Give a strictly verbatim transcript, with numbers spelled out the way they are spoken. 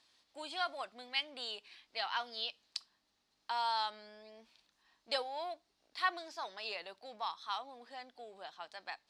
กูเชื่อบทมึงแม่งดีเดี๋ยวเอางี้เอ่อเดี๋ยวถ้ามึงส่งมาอีกเดี๋ยวกูบอกเขาว่ามึงเพื่อนกูเผื่อเขาจะแบบ